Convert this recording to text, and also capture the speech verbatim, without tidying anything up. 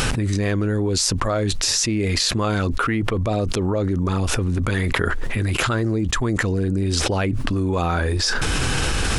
The examiner was surprised to see a smile creep about the rugged mouth of the banker, and a kindly twinkle in his light blue eyes.